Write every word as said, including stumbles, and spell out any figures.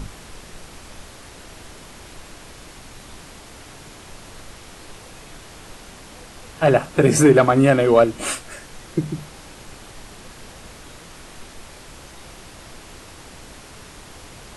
A las tres de la mañana igual.